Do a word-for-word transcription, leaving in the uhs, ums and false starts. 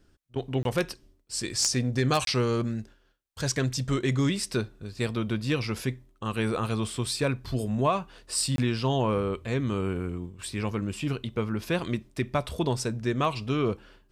Donc, donc en fait, c'est, c'est une démarche euh, presque un petit peu égoïste, c'est-à-dire de, de dire je fais un réseau, un réseau social pour moi, si les gens euh, aiment, euh, ou si les gens veulent me suivre, ils peuvent le faire, mais t'es pas trop dans cette démarche de